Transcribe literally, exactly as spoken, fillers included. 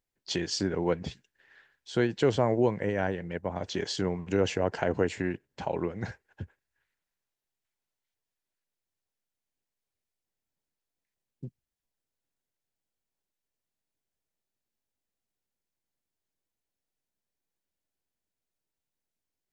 解释的问题，所以就算问 A I 也没办法解释，我们就需要开会去讨论。